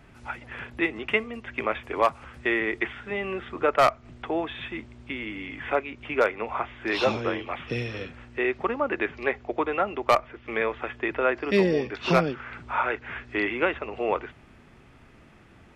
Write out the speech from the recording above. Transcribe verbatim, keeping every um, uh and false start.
はい、でに件目につきましては、えー、エスエヌエス 型投資詐欺被害の発生がございます、はいえーえー、これまでですねここで何度か説明をさせていただいていると思うんですが、えーはいはいえー、被害者の方はです